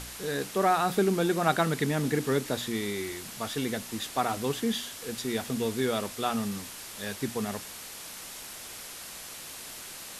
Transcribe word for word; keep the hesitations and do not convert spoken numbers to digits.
Ε, τώρα, αν θέλουμε λίγο να κάνουμε και μια μικρή προέκταση, Βασίλη, για τις παραδόσεις έτσι, αυτών των δύο αεροπλάνων ε, τύπων αεροπλάνων.